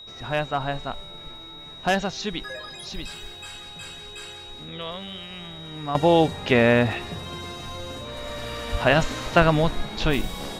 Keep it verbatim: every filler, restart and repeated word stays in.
速さ速さ速さ守備守備うーん魔法系速さがもうちょい